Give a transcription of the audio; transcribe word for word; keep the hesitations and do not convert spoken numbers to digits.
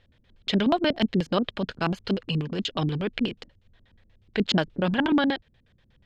Черговий епізод подкасту «English on Repeat». Під час програми